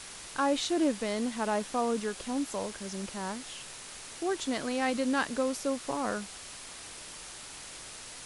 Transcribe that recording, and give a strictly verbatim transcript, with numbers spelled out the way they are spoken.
I should have been had I followed your counsel, Cousin Cash. Fortunately, I did not go so far.